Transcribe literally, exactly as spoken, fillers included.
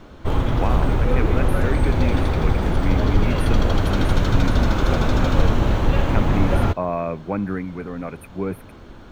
Wow. Okay, well that's very good news, George, because we, we need some optimistic news. Companies are wondering whether or not it's worth